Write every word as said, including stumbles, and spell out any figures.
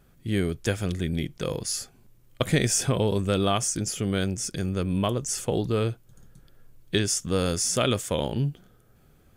You definitely need those. Okay, so the last instrument in the mullets folder is the xylophone.